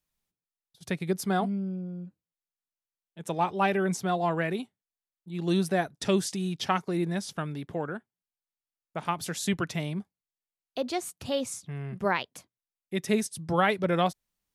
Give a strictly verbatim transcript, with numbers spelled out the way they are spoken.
So take a good smell. Mm. It's a lot lighter in smell already. You lose that toasty chocolatiness from the porter. The hops are super tame. It just tastes mm. bright. It tastes bright, but it also